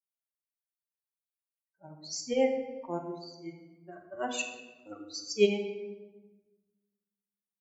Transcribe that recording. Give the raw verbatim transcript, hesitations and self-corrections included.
Карусель, карусель на нашей карусели.